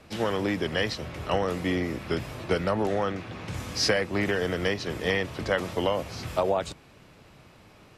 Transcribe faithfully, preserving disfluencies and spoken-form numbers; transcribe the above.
I just want to lead the nation. I want to be the, the number one sack leader in the nation and for tackles for loss. I watched